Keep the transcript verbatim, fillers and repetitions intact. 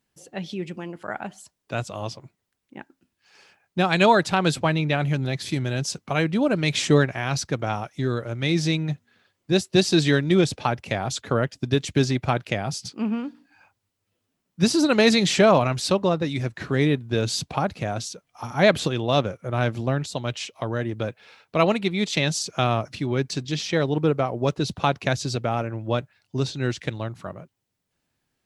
a huge win for us. That's awesome. Yeah. Now, I know our time is winding down here in the next few minutes, but I do want to make sure and ask about your amazing, this, this is your newest podcast, correct? The Ditch Busy podcast. Mm-hmm. This is an amazing show, and I'm so glad that you have created this podcast. I absolutely love it, and I've learned so much already, but, but I want to give you a chance, uh, if you would, to just share a little bit about what this podcast is about and what listeners can learn from it.